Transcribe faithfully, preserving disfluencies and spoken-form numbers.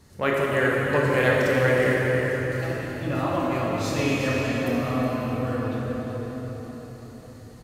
Like when you're looking at everything right here. You know, I want to be able to see everything going on.